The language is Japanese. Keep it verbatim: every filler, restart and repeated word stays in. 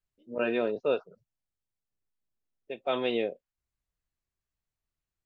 もらえるように、そうですね。鉄板メニュー。